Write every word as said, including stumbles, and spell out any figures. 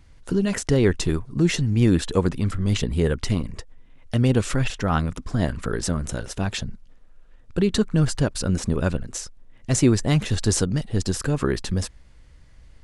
For the next day or two, Lucian mused over the information he had obtained, and made a fresh drawing of the plan for his own satisfaction. But he took no steps on this new evidence, as he was anxious to submit his discoveries to Miss